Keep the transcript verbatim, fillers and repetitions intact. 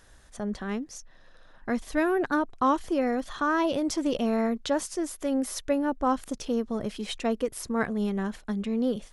sometimes, are thrown up off the earth high into the air just as things spring up off the table if you strike it smartly enough underneath.